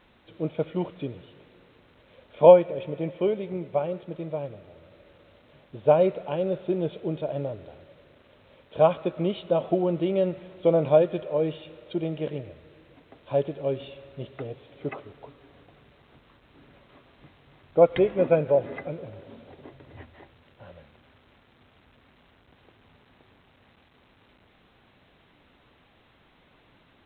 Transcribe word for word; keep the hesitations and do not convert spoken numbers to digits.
und verflucht sie nicht. Freut euch mit den Fröhlichen, weint mit den Weinenden. Seid eines Sinnes untereinander. Trachtet nicht nach hohen Dingen, sondern haltet euch zu den Geringen. Haltet euch nicht selbst für klug. Gott segne sein Wort an uns.